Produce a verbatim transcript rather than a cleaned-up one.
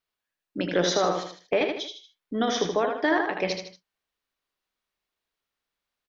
Microsoft Edge no suporta aquest.